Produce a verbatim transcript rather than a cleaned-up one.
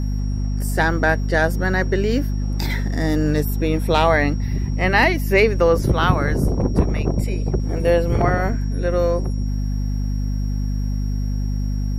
Sambac jasmine, I believe, and it's been flowering. And I saved those flowers to make tea. And there's more little